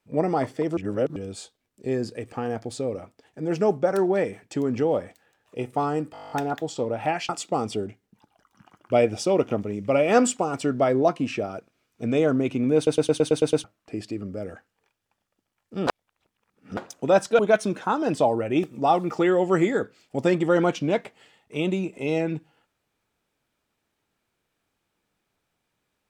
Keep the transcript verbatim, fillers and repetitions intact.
One of my favorite beverages is a pineapple soda. And there's no better way to enjoy a fine pineapple soda. Hash not sponsored by the soda company, but I am sponsored by Lucky Shot, and they are making this taste even better. Mm. Well, that's good. We got some comments already, loud and clear over here. Well, thank you very much, Nick, Andy, and